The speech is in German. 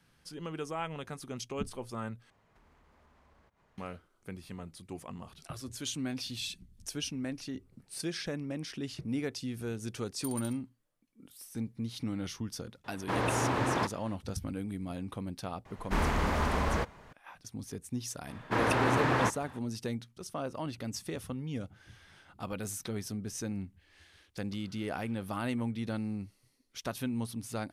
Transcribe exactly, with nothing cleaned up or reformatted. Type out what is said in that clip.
du dir immer wieder sagen und dann kannst du ganz stolz drauf sein. Mal, wenn dich jemand so doof anmacht. Also zwischenmenschlich, zwischenmenschlich, zwischenmenschlich negative Situationen sind nicht nur in der Schulzeit. Also jetzt ist das auch noch, dass man irgendwie mal einen Kommentar abbekommt. Ja, das muss jetzt nicht sein. Oder dass man selber was sagt, wo man sich denkt, das war jetzt auch nicht ganz fair von mir. Aber das ist, glaube ich, so ein bisschen dann die, die eigene Wahrnehmung, die dann stattfinden muss, um zu sagen,